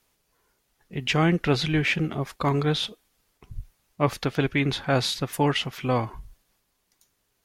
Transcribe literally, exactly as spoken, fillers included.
A joint resolution of Congress of the Philippines has the force of law.